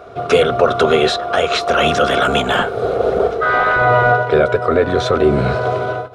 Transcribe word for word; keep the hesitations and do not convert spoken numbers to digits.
que el portugués ha extraído de la mina. Quédate con ellos, Solín.